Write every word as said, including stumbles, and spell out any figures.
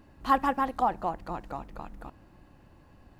พัดพัดพัดกอดกอดกอดกอดกอดกอด